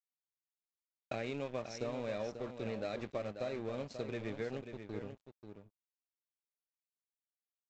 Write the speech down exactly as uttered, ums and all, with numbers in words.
A inovação é a oportunidade para Taiwan sobreviver no futuro.